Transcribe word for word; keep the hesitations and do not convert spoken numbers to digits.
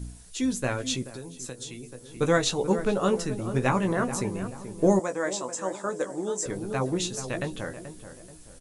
Choose thou, chieftain, said she, whether I shall open unto thee without announcing thee, or whether I shall tell her that rules here that thou wishest to enter.